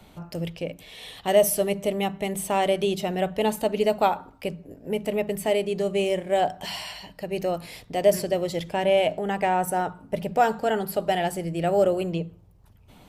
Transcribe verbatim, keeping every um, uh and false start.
Perché adesso mettermi a pensare di, cioè mi ero appena stabilita qua, che mettermi a pensare di dover, capito, da adesso devo cercare una casa, perché poi ancora non so bene la sede di lavoro, quindi